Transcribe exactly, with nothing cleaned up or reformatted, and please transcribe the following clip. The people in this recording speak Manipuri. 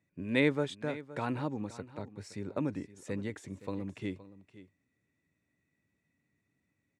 ꯅꯦꯚꯁꯇ ꯀꯟꯍꯕꯨ ꯃꯁꯛ ꯇꯥꯛꯄ ꯁꯤꯜ ꯑꯃꯗꯤ ꯁꯦꯟꯌꯦꯛꯁꯤꯡ ꯐꯪꯂꯝꯈꯤ꯫